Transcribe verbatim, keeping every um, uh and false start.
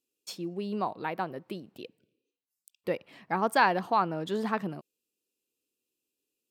骑 Waymo 来到你的地点。对，然后再来的话呢，就是他可能